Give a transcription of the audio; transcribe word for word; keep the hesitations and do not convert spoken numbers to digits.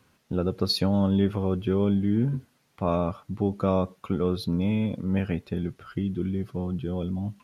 L'adaptation en livre audio lu par Burkhard Klausner méritait le prix du livre audio allemand.